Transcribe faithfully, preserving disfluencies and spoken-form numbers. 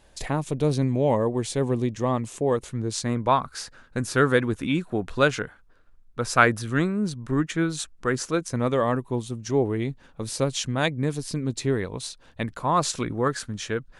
Half a dozen more were severally drawn forth from the same box, and surveyed with equal pleasure. Besides rings, brooches, bracelets, and other articles of jewelry of such magnificent materials and costly workmanship